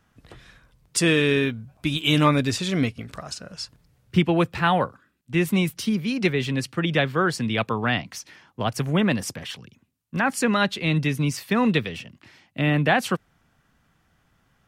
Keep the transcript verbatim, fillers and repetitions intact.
to be in on the decision-making process. People with power. Disney's T V division is pretty diverse in the upper ranks. Lots of women especially. Not so much in Disney's film division. And that's... Re-